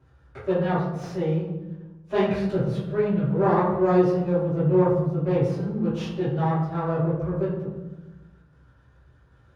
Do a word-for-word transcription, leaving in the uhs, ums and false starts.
The Nelson Sea, thanks to the spring of rock rising over the north of the basin, which did not, however, prevent